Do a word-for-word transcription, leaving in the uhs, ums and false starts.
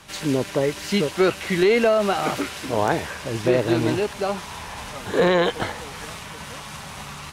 Sur notre tête. Si tu peux reculer, là, mais... Ouais, deux, deux minutes, là.